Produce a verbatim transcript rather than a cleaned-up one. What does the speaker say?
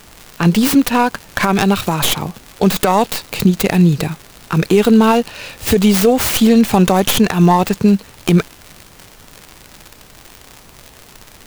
An diesem Tag kam er nach Warschau und dort kniete er nieder, am Ehrenmal für die so vielen von Deutschen Ermordeten im